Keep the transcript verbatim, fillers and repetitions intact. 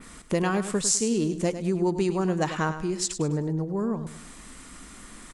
then I foresee that you will be one of the happiest women in the world.